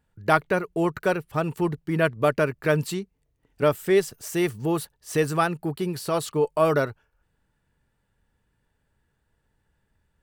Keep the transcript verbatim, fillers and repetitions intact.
doctor Oetker FunFood peanut butter crunchy र face सेफबोस Schezwan cooking ससको order